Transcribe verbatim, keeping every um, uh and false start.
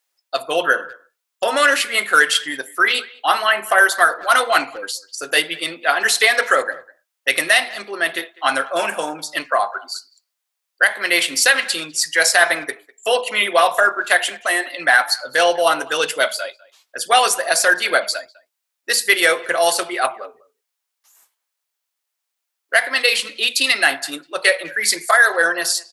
of Gold River. Homeowners should be encouraged to do the free online FireSmart one oh one course so they begin to understand the program. They can then implement it on their own homes and properties. Recommendation seventeen suggests having the full community wildfire protection plan and maps available on the village website, as well as the S R D website. This video could also be uploaded. Recommendation eighteen and nineteen look at increasing fire awareness